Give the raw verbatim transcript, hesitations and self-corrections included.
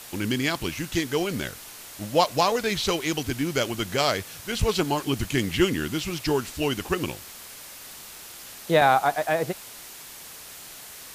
in Minneapolis. You can't go in there. Why, why were they so able to do that with a guy? This wasn't Martin Luther King Junior This was George Floyd, the criminal. Yeah, I, I think